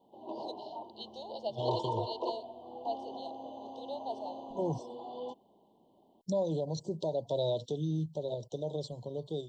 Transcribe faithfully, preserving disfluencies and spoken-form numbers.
¿Y tú? O sea, si tienes un boleto, ¿cuál sería? ¿Futuro o pasado? Uf, no, digamos que para, para darte el- para darte la razón con lo que